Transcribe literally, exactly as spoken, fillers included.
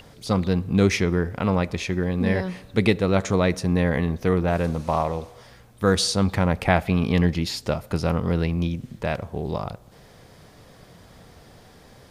something, no sugar. I don't like the sugar in there, yeah. but get the electrolytes in there and then throw that in the bottle versus some kind of caffeine energy stuff because I don't really need that a whole lot.